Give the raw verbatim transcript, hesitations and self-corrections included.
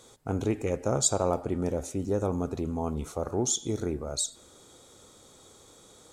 Enriqueta serà la primera filla del matrimoni Ferrús i Ribes.